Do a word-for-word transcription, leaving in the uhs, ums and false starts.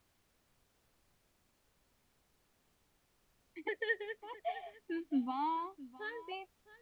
वाह। हाँ,